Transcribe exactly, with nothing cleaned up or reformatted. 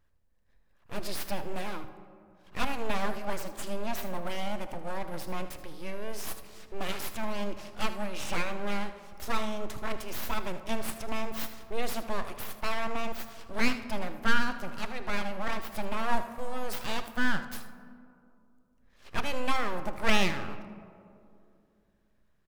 I just didn't know. I didn't know he was a genius in the way that the word was meant to be used, mastering every genre, playing twenty-seven instruments, musical experiments, wrapped in a vault, and everybody wants to know who's at fault. I didn't know the ground.